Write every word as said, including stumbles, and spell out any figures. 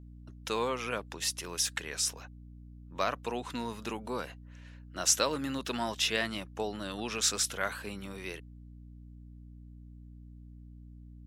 тоже опустилась в кресло. Барб рухнула в другое. Настала минута молчания, полная ужаса, страха и неуверенности.